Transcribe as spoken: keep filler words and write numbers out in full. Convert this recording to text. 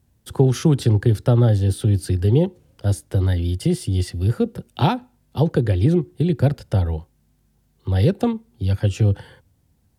скулшутинг, эвтаназия, суицидами. Остановитесь, есть выход. А. Алкоголизм или карта Таро. На этом я хочу